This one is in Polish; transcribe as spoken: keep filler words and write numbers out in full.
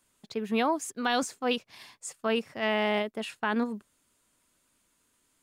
brzmią, mają swoich, swoich e, też fanów.